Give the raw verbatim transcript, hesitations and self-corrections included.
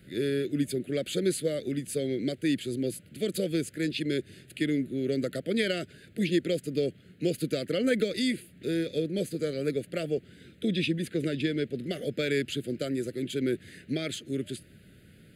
ulicą Króla Przemysła, ulicą Matyi przez most Dworcowy, skręcimy w kierunku Ronda Caponiera, później prosto do mostu teatralnego i od mostu teatralnego w prawo, tu gdzie się blisko znajdziemy, pod gmach opery przy fontannie zakończymy marsz uroczysty.